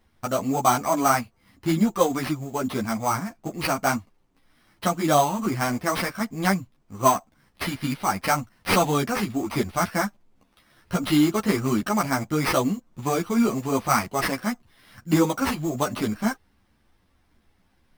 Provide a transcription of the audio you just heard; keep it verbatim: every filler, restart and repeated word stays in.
hoạt động mua bán online thì nhu cầu về dịch vụ vận chuyển hàng hóa cũng gia tăng. Trong khi đó, gửi hàng theo xe khách nhanh, gọn, chi phí phải chăng so với các dịch vụ chuyển phát khác. Thậm chí có thể gửi các mặt hàng tươi sống với khối lượng vừa phải qua xe khách, điều mà các dịch vụ vận chuyển khác